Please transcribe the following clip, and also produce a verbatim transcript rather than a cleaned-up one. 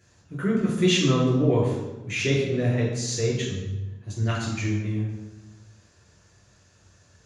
A group of fishermen on the wharf were shaking their heads sagely as Natty drew near.